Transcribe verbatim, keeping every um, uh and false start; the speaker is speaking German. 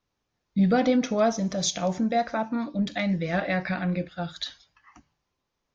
Über dem Tor sind das Stauffenberg-Wappen und ein Wehrerker angebracht.